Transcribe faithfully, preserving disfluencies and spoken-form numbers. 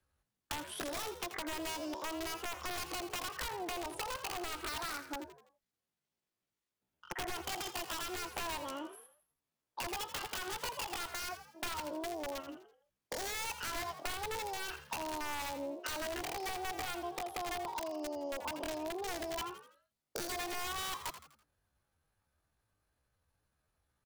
occidente, como en, el, en, la, en la frontera con Venezuela, pero más abajo, como antes de tocar Amazonas. Ese departamento se llama Dainía, y ahí en Dainía eh, hay un río muy grande que es el, el, el río Iniria, y uno